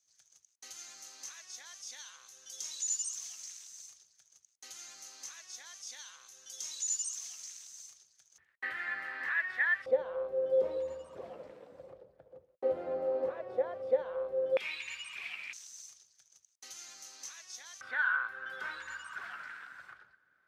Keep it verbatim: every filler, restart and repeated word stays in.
Cha-cha-cha. Cha-cha-cha. Cha-cha-cha. Cha-cha-cha. Cha-cha-cha.